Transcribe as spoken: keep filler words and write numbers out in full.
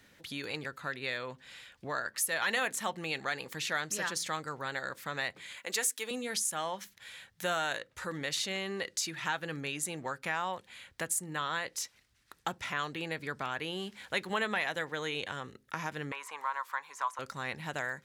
you in your cardio work. So I know it's helped me in running for sure. I'm such yeah. a stronger runner from it. And just giving yourself the permission to have an amazing workout that's not a pounding of your body. Like one of my other really, um, I have an amazing runner friend who's also a client, Heather,